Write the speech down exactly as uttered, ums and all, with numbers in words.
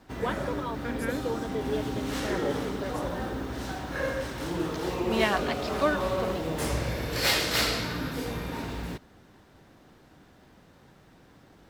¿Cuánto más o menos es que uno tendría que tener para poder comprarse? Mira, aquí por, por mi...